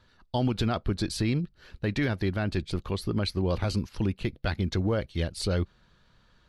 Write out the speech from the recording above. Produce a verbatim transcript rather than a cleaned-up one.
onwards and upwards, it seemed. They do have the advantage, of course, that most of the world hasn't fully kicked back into work yet, so